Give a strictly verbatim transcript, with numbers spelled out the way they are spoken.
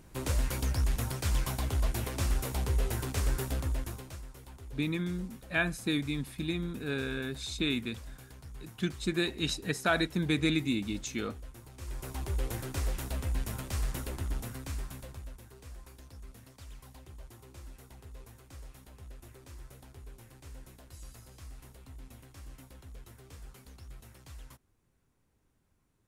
Benim en sevdiğim film e, şeydi. Türkçe'de Es- Esaretin Bedeli diye geçiyor.